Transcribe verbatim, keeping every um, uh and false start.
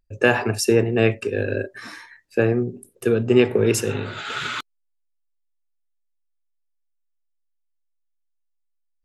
مرتاح نفسيا هناك، آه، فاهم، تبقى الدنيا كويسة يعني.